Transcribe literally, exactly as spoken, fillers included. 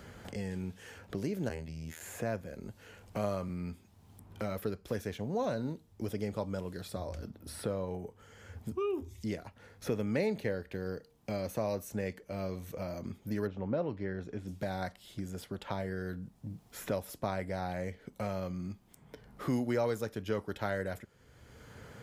in, I believe, ninety-seven um, uh, for the PlayStation one with a game called Metal Gear Solid. So, Woo. yeah. So the main character, uh, Solid Snake of um, the original Metal Gears, is back. He's this retired stealth spy guy um, who we always like to joke retired after